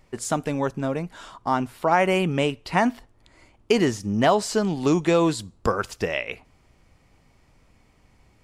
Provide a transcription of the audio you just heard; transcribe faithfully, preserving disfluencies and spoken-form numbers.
It's something worth noting. On Friday, May tenth, it is Nelson Lugo's birthday.